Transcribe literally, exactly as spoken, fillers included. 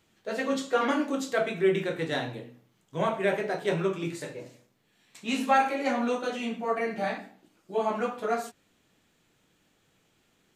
तो ऐसे कुछ कॉमन कुछ टॉपिक रेडी करके जाएंगे घुमा फिरा के, ताकि हम लोग लिख सकें। इस बार के लिए हम लोग का जो इंपॉर्टेंट है वो हम लोग थोड़ा